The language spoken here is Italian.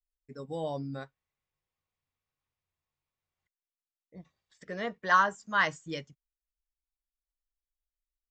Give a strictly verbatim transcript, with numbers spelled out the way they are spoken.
dopo Home. Secondo me Plasma e sì, è tipo